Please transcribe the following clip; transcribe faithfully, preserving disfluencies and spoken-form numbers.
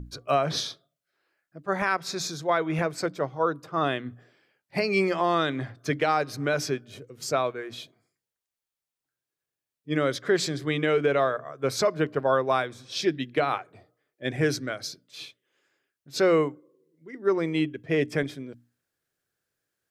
us. And perhaps this is why we have such a hard time hanging on to God's message of salvation. You know, as Christians, we know that our the subject of our lives should be God and His message. So we really need to pay attention to